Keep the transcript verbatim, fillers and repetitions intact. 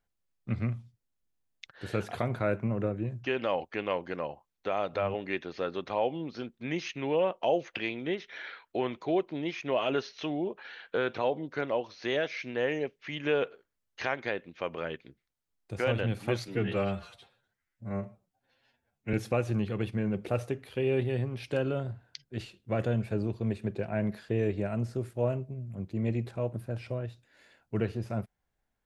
Mhm. Das heißt Krankheiten oder wie? Genau, genau, genau. Da, Mhm. darum geht es. Also Tauben sind nicht nur aufdringlich und koten nicht nur alles zu. Äh, Tauben können auch sehr schnell viele Krankheiten verbreiten. Das habe ich mir Können, fast müssen nicht. gedacht. Ja. Und jetzt weiß ich nicht, ob ich mir eine Plastikkrähe hier hinstelle. Ich weiterhin versuche, mich mit der einen Krähe hier anzufreunden und die mir die Tauben verscheucht. Oder ich es einfach